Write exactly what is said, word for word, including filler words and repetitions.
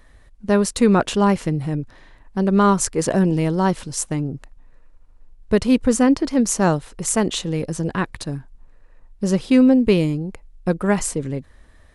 There was too much life in him, and a mask is only a lifeless thing. But he presented himself essentially as an actor, as a human being, aggressively.